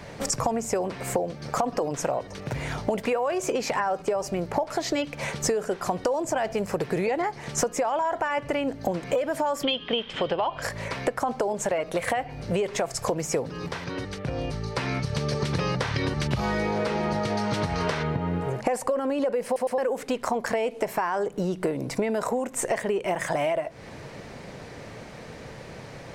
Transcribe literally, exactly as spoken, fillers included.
Die Kommission vom Kantonsrat. Und bei uns ist auch Jasmin Pockerschnick, Zürcher Kantonsrätin der Grünen, Sozialarbeiterin und ebenfalls Mitglied der W A K, der Kantonsrätlichen Wirtschaftskommission. Herr Sconomilla, bevor wir auf die konkreten Fälle eingehen, müssen wir kurz ein bisschen erklären.